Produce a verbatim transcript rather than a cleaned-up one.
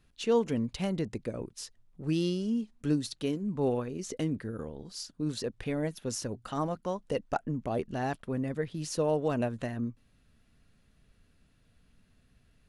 Children tended the goats. Wee, blue-skinned boys and girls, whose appearance was so comical that Button-Bright laughed whenever he saw one of them.